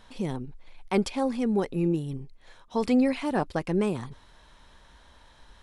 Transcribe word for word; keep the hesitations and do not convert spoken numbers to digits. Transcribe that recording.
him and tell him what you mean, holding your head up like a man.